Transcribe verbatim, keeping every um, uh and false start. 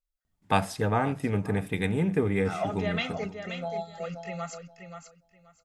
Passi avanti, non te ne frega niente o riesci Ah, comunque? ovviamente il primo, il primo